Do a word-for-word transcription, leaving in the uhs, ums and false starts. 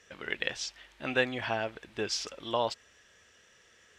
whatever it is. And then you have this last